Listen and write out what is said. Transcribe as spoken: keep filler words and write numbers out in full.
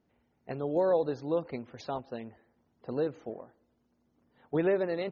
And the world is looking for something to live for. We live in an